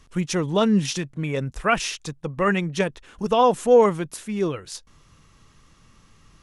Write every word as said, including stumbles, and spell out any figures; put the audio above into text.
creature lunged at me and thrashed at the burning jet with all four of its feelers.